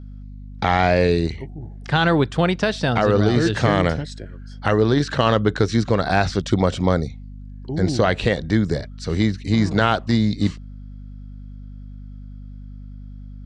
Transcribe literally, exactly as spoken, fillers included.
I Connor with twenty touchdowns. I released Connor. Touchdowns. I released Connor because he's going to ask for too much money, Ooh. and so I can't do that. So he's he's Ooh. not the. He,